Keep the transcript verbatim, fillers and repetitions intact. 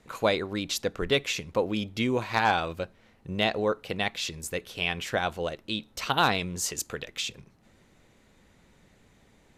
quite reach the prediction, but we do have network connections that can travel at eight times his prediction.